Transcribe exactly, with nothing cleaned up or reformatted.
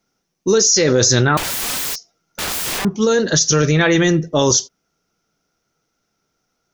Les seves anàlisis amplen extraordinàriament els